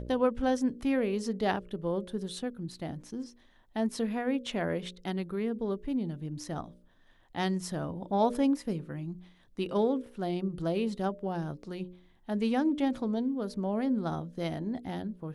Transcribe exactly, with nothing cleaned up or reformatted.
They were pleasant theories adaptable to the circumstances, and Sir Harry cherished an agreeable opinion of himself. And so, all things favoring, the old flame blazed up wildly, and the young gentleman was more in love then and for